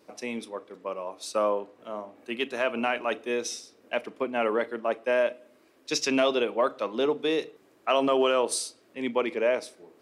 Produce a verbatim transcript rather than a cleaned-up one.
My teams work their butt off. So um, to get to have a night like this after putting out a record like that, just to know that it worked a little bit, I don't know what else anybody could ask for.